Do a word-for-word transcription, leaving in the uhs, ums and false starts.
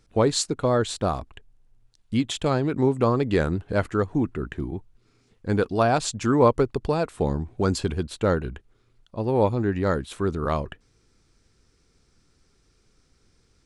Twice the car stopped. Each time it moved on again after a hoot or two, and at last drew up at the platform whence it had started, although a hundred yards further out.